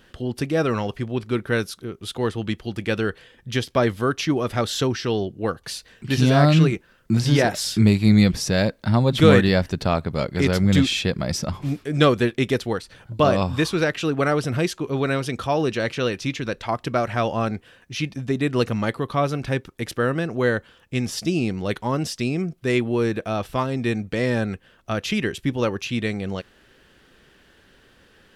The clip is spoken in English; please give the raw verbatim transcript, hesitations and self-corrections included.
pulled together, and all the people with good credit sc- scores will be pulled together just by virtue of how social works. This Keon, is actually this yes, is making me upset. How much good. more do you have to talk about? Because I'm gonna do, shit myself. No, th- it gets worse. But oh. this was actually when I was in high school. When I was in college, I actually had a teacher that talked about how on she they did like a microcosm type experiment where in Steam, like on Steam, they would uh, find and ban uh, cheaters, people that were cheating and like.